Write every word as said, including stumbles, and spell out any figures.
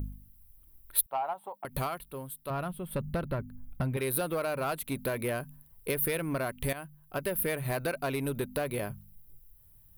ਸਤਾਰਾਂ ਸੌ ਅਠਾਹਠ ਤੋਂ ਸਤਾਰਾਂ ਸੌ ਸੱਤਰ ਤੱਕ ਅੰਗਰੇਜ਼ਾਂ ਦੁਆਰਾ ਰਾਜ ਕੀਤਾ ਗਿਆ। ਇਹ ਫਿਰ ਮਰਾਠਿਆਂ ਅਤੇ ਫਿਰ ਹੈਦਰ ਅਲੀ ਨੂੰ ਦਿੱਤਾ ਗਿਆ।